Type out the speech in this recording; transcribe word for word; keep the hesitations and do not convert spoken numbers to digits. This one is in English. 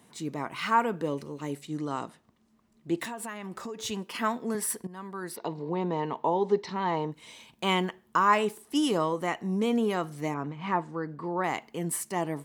about how to build a life you love. Because I am coaching countless numbers of women all the time, and I feel that many of them have regret instead of